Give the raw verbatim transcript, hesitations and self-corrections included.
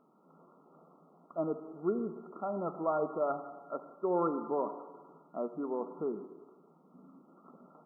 And it reads kind of like a, a storybook, as you will see.